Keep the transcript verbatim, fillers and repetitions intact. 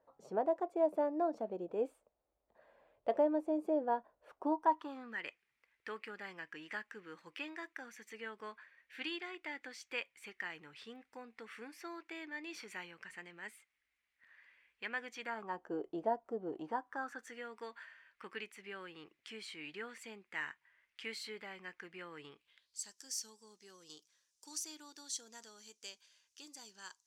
島田克也さんのおしゃべりです。高山先生は福岡県生まれ、東京大学医学部保健学科を卒業後、フリーライターとして世界の貧困と紛争をテーマに取材を重ねます。山口大学医学部医学科を卒業後、国立病院九州医療センター、九州大学病院、佐久総合病院、厚生労働省などを経て、現在は